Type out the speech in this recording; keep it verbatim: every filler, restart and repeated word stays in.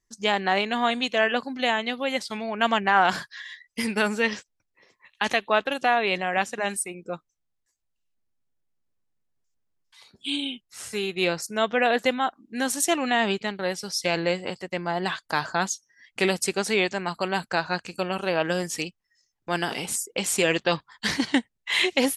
ya nadie nos va a invitar a los cumpleaños porque ya somos una manada. Entonces, hasta cuatro estaba bien, ahora serán cinco. Sí, Dios. No, pero el tema, no sé si alguna vez viste en redes sociales este tema de las cajas, que los chicos se divierten más con las cajas que con los regalos en sí. Bueno, es, es cierto.